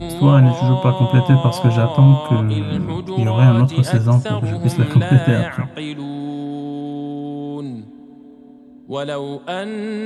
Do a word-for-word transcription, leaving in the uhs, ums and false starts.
L'histoire, elle n'est toujours pas complétée parce que j'attends que qu'il y aurait une autre saison pour que je puisse la compléter après.